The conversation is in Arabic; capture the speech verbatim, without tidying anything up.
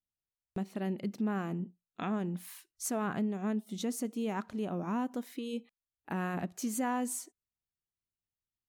مثلا إدمان، عنف، سواء عنف جسدي عقلي أو عاطفي، ابتزاز،